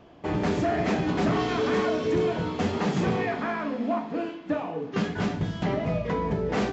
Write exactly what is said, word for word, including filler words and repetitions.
Say, show you how to do it. I'll show you how to walk the dog.